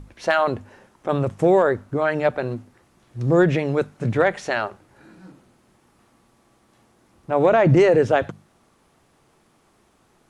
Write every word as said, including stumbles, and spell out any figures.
sound from the four going up and merging with the direct sound. Now what I did is I